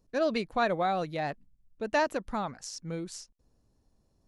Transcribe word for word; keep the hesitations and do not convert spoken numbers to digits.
It'll be quite a while yet, but that's a promise, Moose.